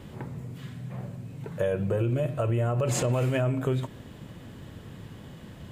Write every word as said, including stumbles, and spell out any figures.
एयरबेल में अब यहाँ पर समर में हम कुछ